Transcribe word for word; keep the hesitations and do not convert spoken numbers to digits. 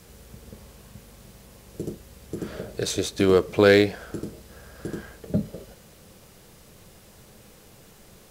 Let's just do a play.